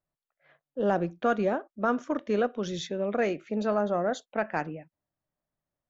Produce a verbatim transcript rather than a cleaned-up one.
La victòria va enfortir la posició del rei, fins aleshores precària.